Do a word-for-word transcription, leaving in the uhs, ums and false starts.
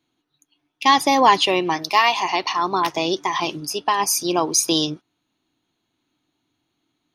家姐話聚文街係喺跑馬地但係唔知巴士路線